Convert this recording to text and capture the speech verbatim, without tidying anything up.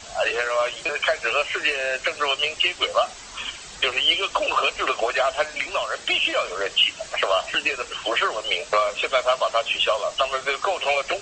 也是吧，已经开始和世界政治文明接轨了。就是一个共和制的国家，它的领导人必须要有任期的，是吧？世界的普世文明，是吧？现在他把它取消了，那么就构成了中